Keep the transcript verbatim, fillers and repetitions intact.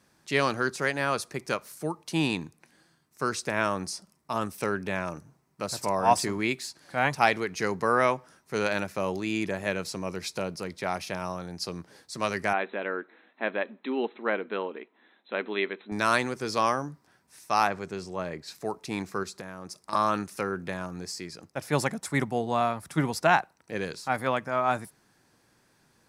Jalen Hurts right now has picked up fourteen first downs on third down thus That's far awesome. in two weeks. Okay. Tied with Joe Burrow for the N F L lead, ahead of some other studs like Josh Allen and some some other guys that are have that dual threat ability. So I believe it's nine with his arm, five with his legs, fourteen first downs on third down this season. That feels like a tweetable uh, tweetable stat. It is. I feel like that. I